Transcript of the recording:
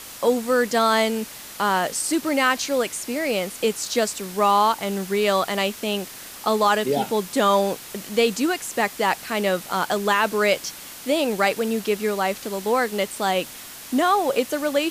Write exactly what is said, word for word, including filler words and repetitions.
overdone uh, supernatural experience. It's just raw and real. And I think a lot of yeah. people don't, they do expect that kind of uh, elaborate thing right when you give your life to the Lord. And it's like, no, it's a relationship.